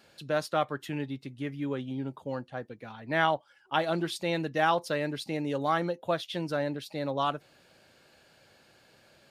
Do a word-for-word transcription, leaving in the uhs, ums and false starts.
best opportunity to give you a unicorn type of guy. Now, I understand the doubts. I understand the alignment questions. I understand a lot of